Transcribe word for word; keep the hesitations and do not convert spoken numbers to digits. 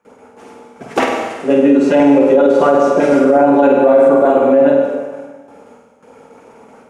Then do the same with the other side, spin it around, let it dry for about a minute.